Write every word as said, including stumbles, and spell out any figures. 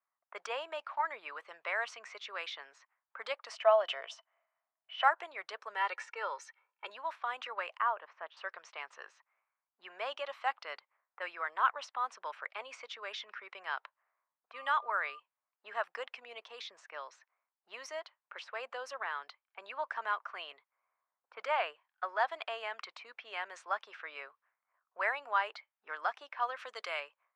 The day may corner you with embarrassing situations, predict astrologers. Sharpen your diplomatic skills, and you will find your way out of such circumstances. You may get affected, though you are not responsible for any situation creeping up. Do not worry. You have good communication skills. Use it, persuade those around, and you will come out clean. Today, eleven a m to two p m is lucky for you. Wearing white, your lucky color for the day,